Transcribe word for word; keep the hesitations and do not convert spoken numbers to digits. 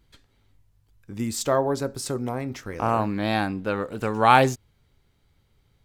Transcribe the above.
The Star Wars Episode nine trailer. Oh, man. The the Rise